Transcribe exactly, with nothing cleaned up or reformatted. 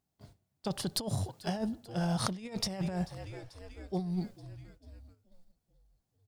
dat we toch uh, uh, geleerd hebben om